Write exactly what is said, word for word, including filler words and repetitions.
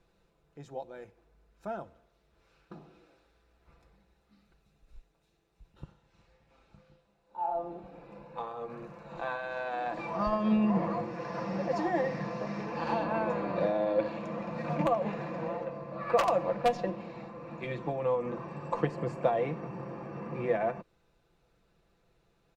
is what they found. Um, um, uh, um, I don't know. Uh, whoa. God, what a question. He was born on Christmas Day. Yeah.